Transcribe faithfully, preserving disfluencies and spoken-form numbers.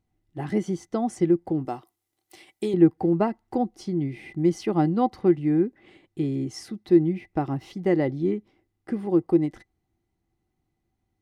La résistance et le combat. Et le combat continue, mais sur un autre lieu et soutenu par un fidèle allié que vous reconnaîtrez.